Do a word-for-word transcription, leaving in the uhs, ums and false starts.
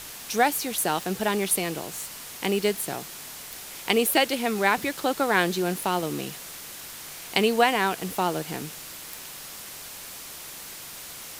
Dress yourself and put on your sandals." And he did so. And he said to him, "Wrap your cloak around you and follow me." And he went out and followed him.